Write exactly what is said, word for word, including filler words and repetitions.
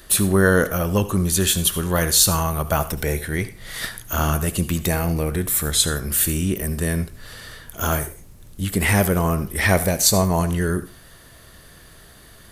to where uh, local musicians would write a song about the bakery. Uh, they can be downloaded for a certain fee, and then uh, you can have it on have that song on your